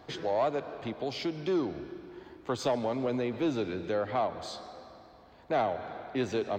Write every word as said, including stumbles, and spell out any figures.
law that people should do for someone when they visited their house. Now, is it a